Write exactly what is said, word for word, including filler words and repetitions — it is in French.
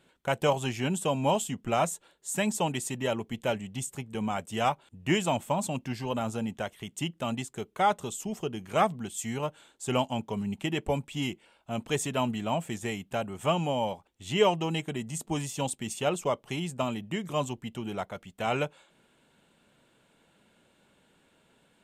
quatorze jeunes sont morts sur place, cinq sont décédés à l'hôpital du district de Mahdia, deux enfants sont toujours dans un état critique tandis que quatre souffrent de graves blessures selon un communiqué des pompiers. Un précédent bilan faisait état de vingt morts. J'ai ordonné que des dispositions spéciales soient prises dans les deux grands hôpitaux de la capitale.